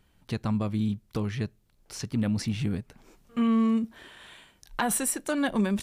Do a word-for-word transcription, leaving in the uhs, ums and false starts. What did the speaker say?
tě tam baví to, že se tím nemusíš živit? Mm, asi si to neumím